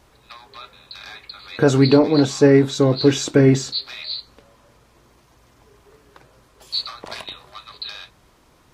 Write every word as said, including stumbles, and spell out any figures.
because we don't want to save, so I'll push space.